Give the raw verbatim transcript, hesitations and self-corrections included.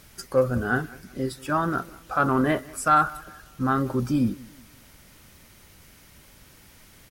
Its governor is John Panonetsa Mangudi.